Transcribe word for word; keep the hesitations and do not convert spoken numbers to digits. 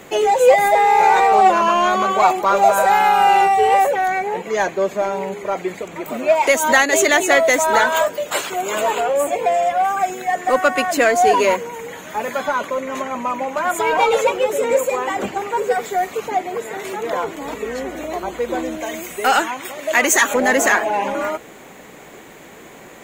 Thank you, sir! Ako na mga magwapang uh, empleyado sa province of Guimaras. Yeah. Tesda na sila, sir. Tesda. O, pa-picture. Sige. Ano ba sa aton ng mga mamo-mama? Sir, dali lang yung sir. Sir, dali kong pag-short. Happy Valentine's Day. Oo. Ari sa ako na rin sa